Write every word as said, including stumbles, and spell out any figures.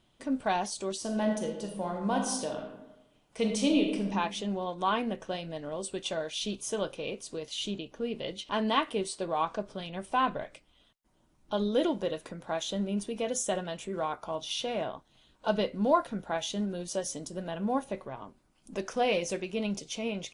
compressed or cemented to form mudstone. Continued compaction will align the clay minerals, which are sheet silicates with sheety cleavage, and that gives the rock a planar fabric. A little bit of compression means we get a sedimentary rock called shale. A bit more compression moves us into the metamorphic realm. The clays are beginning to change